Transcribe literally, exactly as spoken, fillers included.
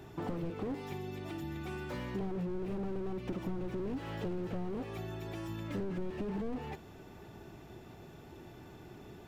ಕೊನೆಗೂ ನಾನು ಹೋಳಿಗೆ ಮಾಡಿ ನಾನು ತುರ್ಕೊಂಡಿದ್ದೀನಿ ತೆಂಗಿನಕಾಯಿನ. ನೀವು ಬೇಕಿದ್ರೆ